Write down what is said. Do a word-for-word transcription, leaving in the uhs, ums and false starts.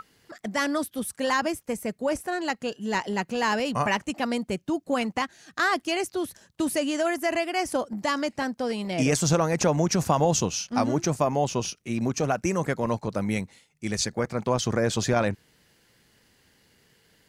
danos tus claves, te secuestran la, la, la clave y ah. prácticamente tu cuenta. Ah, ¿quieres tus, tus seguidores de regreso? Dame tanto dinero. Y eso se lo han hecho a muchos famosos, uh-huh. a muchos famosos y muchos latinos que conozco también. Y les secuestran todas sus redes sociales.